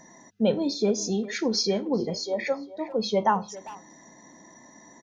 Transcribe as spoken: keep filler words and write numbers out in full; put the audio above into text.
每位学习数学、物理的学生都会学到。